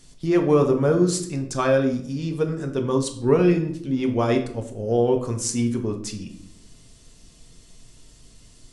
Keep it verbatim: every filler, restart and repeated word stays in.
Here were the most entirely even and the most brilliantly white of all conceivable teeth.